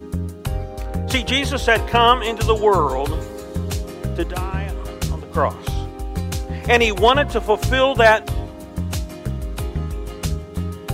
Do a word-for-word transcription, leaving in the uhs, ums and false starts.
See, Jesus had come into the world to die on the cross. And he wanted to fulfill that